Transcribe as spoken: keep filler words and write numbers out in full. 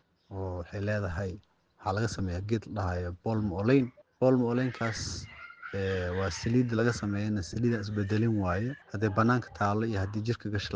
oo waxay leedahay waxa laga sameeyaa geed la dhahayo palm oil palm oil-kaas ee waa saliid laga sameeyay saliida isbedelin waaye hadii banaanka taalo iyo hadii jirka gasho